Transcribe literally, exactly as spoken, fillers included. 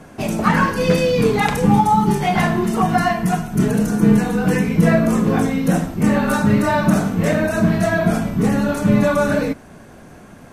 Allons-y, la bronze et la bouche au bœuf.